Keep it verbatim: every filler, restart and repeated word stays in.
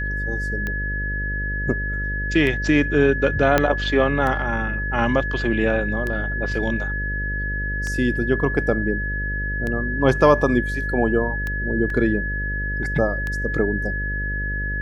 ¿Qué estás haciendo? Sí, sí, eh, da, da la opción a, a- a ambas posibilidades, ¿no? La, la segunda. Sí, entonces yo creo que también. Bueno, no estaba tan difícil como yo, como yo creía esta, esta pregunta.